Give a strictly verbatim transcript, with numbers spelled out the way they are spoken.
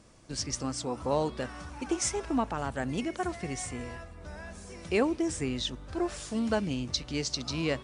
dos que estão à sua volta e tem sempre uma palavra amiga para oferecer. Eu desejo profundamente que este dia